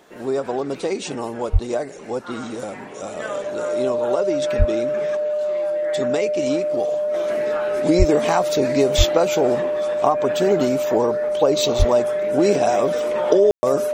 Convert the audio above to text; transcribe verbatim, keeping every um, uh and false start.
We have a limitation on what the what the, uh, uh, the you know the levies can be. To make it equal, we either have to give special opportunity for places like we have, or